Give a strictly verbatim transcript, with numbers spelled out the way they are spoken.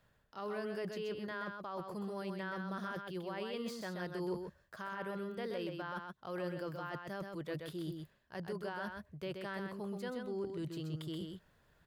ꯑꯧꯔꯪꯒꯖꯦꯕꯅ ꯄꯥꯎꯈꯨꯝ ꯑꯣꯏꯅ ꯃꯍꯥꯛꯀꯤ ꯋꯥꯌꯦꯜꯁꯪ ꯑꯗꯨ ꯈꯥꯔꯣꯝꯗ ꯂꯩꯕ ꯑꯧꯔꯪꯒꯕꯥꯗꯇ ꯄꯨꯔꯛꯈꯤ ꯑꯗꯨꯒ ꯗꯦꯛꯀꯥꯟ ꯈꯣꯡꯖꯪꯕꯨ ꯂꯨꯆꯤꯡꯈꯤ꯫